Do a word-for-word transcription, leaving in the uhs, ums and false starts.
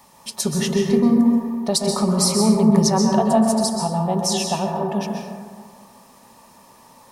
zu bestätigen, dass die Kommission den Gesamtansatz des Parlaments stark unterstützt.